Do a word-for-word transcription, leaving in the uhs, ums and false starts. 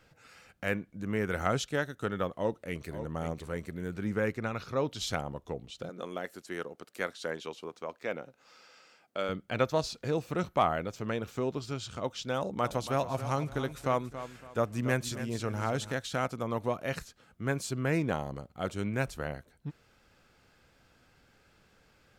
En de meerdere huiskerken kunnen dan ook één keer in de ook maand of één keer in de drie weken naar een grote samenkomst. En dan lijkt het weer op het kerk zijn zoals we dat wel kennen. Um, en dat was heel vruchtbaar en dat vermenigvuldigde zich ook snel. Maar het was wel afhankelijk van dat die mensen die in zo'n huiskerk zaten dan ook wel echt mensen meenamen uit hun netwerk.